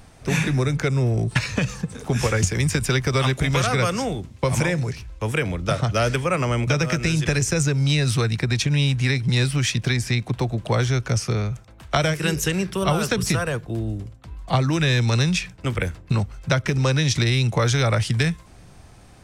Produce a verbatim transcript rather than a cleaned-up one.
Tu, în primul rând, că nu cumpărai semințe, înțeleg că doar am le primești gratis. Nu, pe vremuri. Pe vremuri, da. Aha. Dar adevărat, n-am mai mâncat. Dar dacă te interesează miezul, adică de ce nu iei direct miezul și trebuie să iei cu tot cu coajă ca să... Are... Crânțănitul ăla cu sarea, cu... Alune mănânci? Nu prea. Nu. Dacă mănânci, le iei în coajă, arahide?